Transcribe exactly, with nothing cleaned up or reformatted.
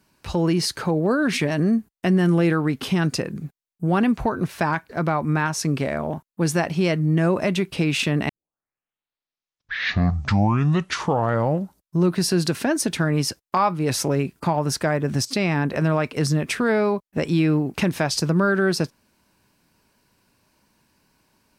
police coercion and then later recanted. One important fact about Massengale was that he had no education. So during the trial, Lucas's defense attorneys obviously call this guy to the stand, and they're like, isn't it true that you confessed to the murders?